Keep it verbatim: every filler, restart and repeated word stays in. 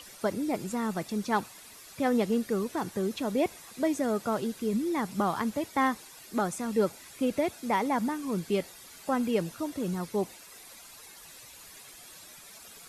vẫn nhận ra và trân trọng. Theo nhà nghiên cứu Phạm Tứ cho biết, bây giờ có ý kiến là bỏ ăn Tết ta, bỏ sao được khi Tết đã là mang hồn Việt, quan điểm không thể nào gục.